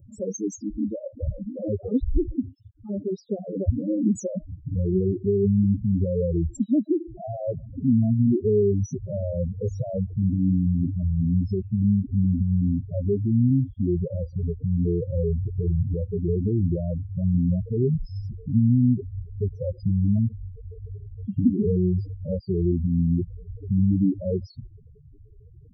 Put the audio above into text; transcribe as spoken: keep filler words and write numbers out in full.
So it's a sleepy dog. My first try without knowing, so. Yeah, really, really new things already. uh, Maggie is, uh, aside from being a musician and everything, she is also the founder of the record label, Rad Fun Records, and it's excellent. She is also the community arts